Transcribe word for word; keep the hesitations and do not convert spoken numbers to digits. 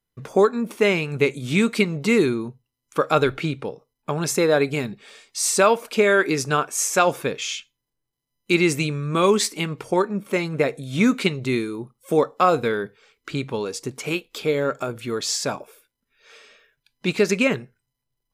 important thing that you can do for other people. I want to say that again. Self-care is not selfish. It is the most important thing that you can do for other people, is to take care of yourself. Because again,